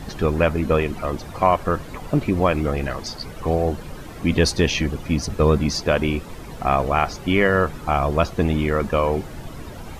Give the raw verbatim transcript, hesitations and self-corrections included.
to eleven billion pounds of copper, twenty-one million ounces of gold. We just issued a feasibility study uh, last year, uh, less than a year ago,